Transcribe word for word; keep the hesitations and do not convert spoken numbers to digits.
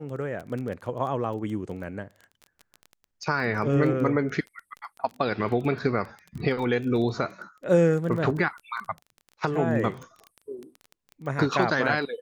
เขาด้วยอ่ะมันเหมือนเขาเอาเราไปอยู่ตรงนั้นน่ะใช่ครับมันมันเป็นฟิลแบบพอเปิดมาปุ๊บมันคือแบบเฮลเลสลูสอ่ะเออมันแบบทุกอย่างมาแบบถล่มแบบคือเข้าใจได้เลย